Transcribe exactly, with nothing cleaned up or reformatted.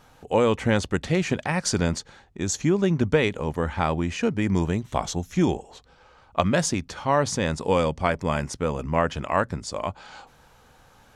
Oil transportation accidents is fueling debate over how we should be moving fossil fuels. A messy tar sands oil pipeline spill in Martin, Arkansas,